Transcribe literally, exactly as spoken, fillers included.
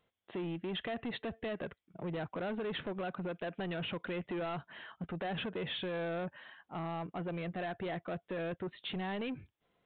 cé vizsgát is tettél, tehát ugye akkor azzal is foglalkozott, tehát nagyon sokrétű a, a tudásod, és a, az, amilyen terápiákat tudsz csinálni.